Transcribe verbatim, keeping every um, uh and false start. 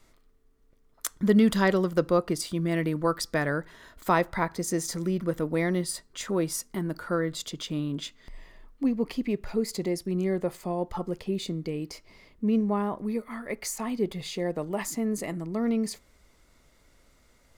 The new title of the book is Humanity Works Better, Five Practices to Lead with Awareness, Choice, and the Courage to Change. We will keep you posted as we near the fall publication date. Meanwhile, we are excited to share the lessons and the learnings